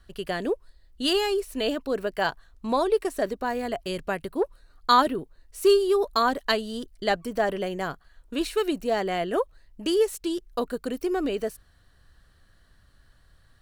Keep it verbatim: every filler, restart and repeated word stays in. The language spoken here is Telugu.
కిగాను ఏఐ స్నేహపూర్వక మౌలిక సదుపాయాల ఏర్పాటుకు ఆరు సియుఆర్ఐఇ లబ్ధిదారులైన విశ్వవిద్యాలయాల్లో డిఎస్టి ఒక కృత్రిమ మేధస్సు